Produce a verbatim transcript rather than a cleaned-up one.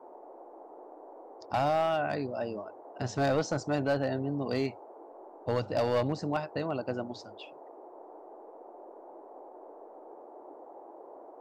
اه ايوه ايوه. اسماء، بص اسماء ده تقريبا منه ايه، هو هو موسم واحد تقريبا ولا كذا موسم مش فاكر.